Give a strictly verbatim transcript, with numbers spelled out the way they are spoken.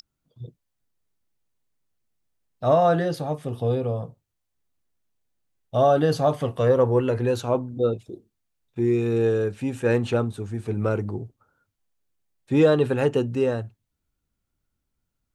اه ليه صحاب في القاهرة. اه ليه صحاب في القاهرة، بقول لك ليه صحاب في في في في عين شمس، وفي في المرج، في يعني في الحتت دي يعني.